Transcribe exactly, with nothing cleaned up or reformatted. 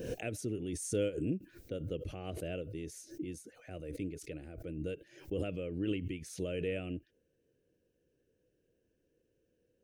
absolutely certain that the path out of this is how they think it's going to happen, that we'll have a really big slowdown